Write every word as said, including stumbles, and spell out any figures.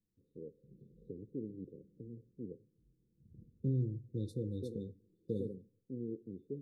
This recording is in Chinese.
是诠释了一种方式。嗯，没错没错，对，你你说